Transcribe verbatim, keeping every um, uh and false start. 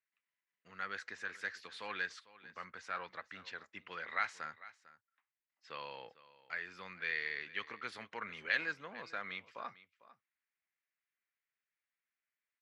Una vez que es el sexto sol, es, va a empezar otra pinche tipo de raza. So, ahí es donde yo creo que son por niveles, ¿no? O sea, a mí, fuck.